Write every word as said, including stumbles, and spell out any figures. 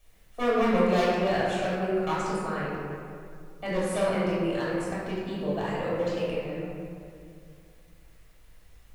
For a moment the idea of struggling crossed his mind, and of so ending the unexpected evil that had overtaken him.